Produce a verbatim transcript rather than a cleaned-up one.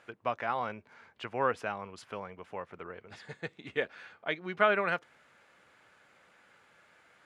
that Buck Allen, Javoris Allen, was filling before for the Ravens. yeah, I, we probably don't have to